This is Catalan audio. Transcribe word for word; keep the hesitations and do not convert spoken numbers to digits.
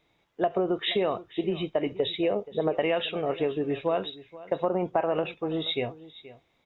La producció i digitalització de materials sonors i audiovisuals que formin part de l'exposició.